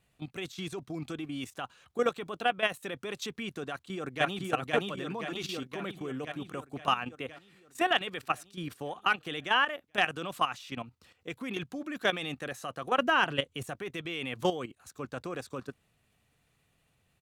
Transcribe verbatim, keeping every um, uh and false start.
un preciso punto di vista, quello che potrebbe essere percepito da chi organizza la Coppa del Mondo di sci come quello più preoccupante. Se la neve fa schifo, anche le gare perdono fascino e quindi il pubblico è meno interessato a guardarle e sapete bene voi, ascoltatori e ascoltatori,